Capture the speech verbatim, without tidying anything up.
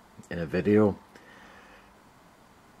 in a video.